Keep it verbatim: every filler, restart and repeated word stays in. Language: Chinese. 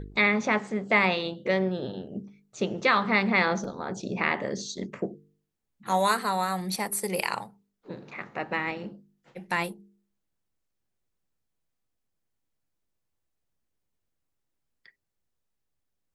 那下次再跟你请教看看有什么其他的食谱。好啊好啊，我们下次聊。嗯，好，拜拜。拜拜。